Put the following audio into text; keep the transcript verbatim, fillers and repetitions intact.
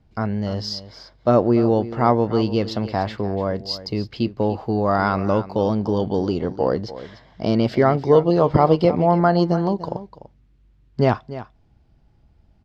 on this, but we will probably give some cash rewards to people who are on local and global leaderboards. And if you're on global, you'll probably get more money than local. Yeah. Yeah.